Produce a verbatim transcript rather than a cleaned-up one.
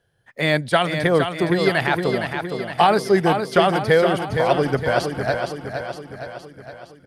And Jonathan and Taylor, Jonathan three, and a half three and a half to one. Honestly, the, Honestly, Jonathan Taylor is probably the best.